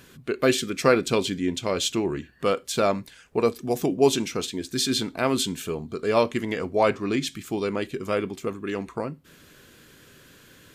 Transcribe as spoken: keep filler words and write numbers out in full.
but basically the trailer tells you the entire story. But um, what, I th- what I thought was interesting is this is an Amazon film, but they are giving it a wide release before they make it available to everybody on Prime.